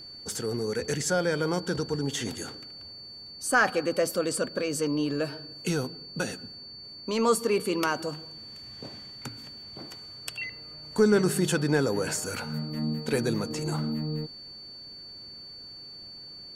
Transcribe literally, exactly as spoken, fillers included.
Il nostro onore risale alla notte dopo l'omicidio. Sa che detesto le sorprese, Neil. Io, beh... Mi mostri il filmato. Quello è l'ufficio di Nella Webster. Tre del mattino.